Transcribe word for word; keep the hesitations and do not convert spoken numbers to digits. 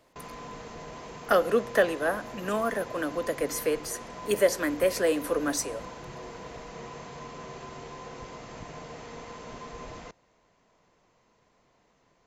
El grup talibà no ha reconegut aquests fets i desmenteix la informació.